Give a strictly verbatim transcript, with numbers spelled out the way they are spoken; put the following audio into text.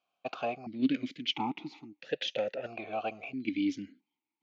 Verträgen wurde auf den Status von Drittstaatangehörigen hingewiesen.